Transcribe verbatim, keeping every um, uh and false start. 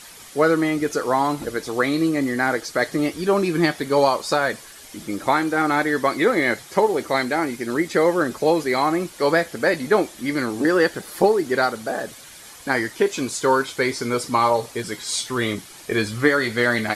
Weatherman gets it wrong. If it's raining and you're not expecting it, you don't even have to go outside. You can climb down out of your bunk. You don't even have to totally climb down. You can reach over and close the awning, go back to bed. You don't even really have to fully get out of bed. Now, your kitchen storage space in this model is extreme. It is very, very nice.